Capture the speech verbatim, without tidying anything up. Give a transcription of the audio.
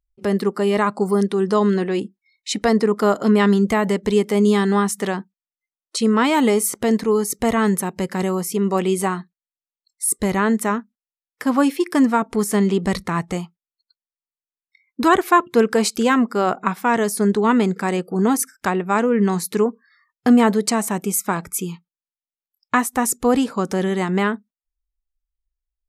pentru că era cuvântul Domnului și pentru că îmi amintea de prietenia noastră, ci mai ales pentru speranța pe care o simboliza. Speranța că voi fi cândva pus în libertate. Doar faptul că știam că afară sunt oameni care cunosc calvarul nostru îmi aducea satisfacție. Asta spori hotărârea mea